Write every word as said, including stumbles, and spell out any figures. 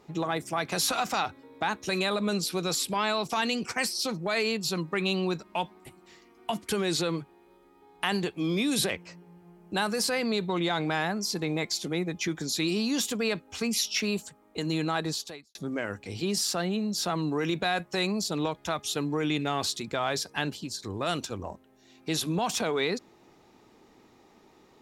life like a surfer, battling elements with a smile, finding crests of waves and bringing with op- optimism and music. Now, this amiable young man sitting next to me that you can see, he used to be a police chief in the United States of America. He's seen some really bad things and locked up some really nasty guys, and he's learnt a lot. His motto is,